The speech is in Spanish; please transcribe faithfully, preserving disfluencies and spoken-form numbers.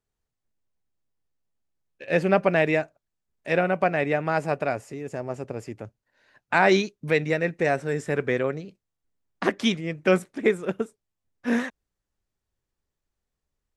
Es una panadería, era una panadería más atrás, sí, o sea, más atrasito. Ahí vendían el pedazo de Cerberoni a quinientos pesos.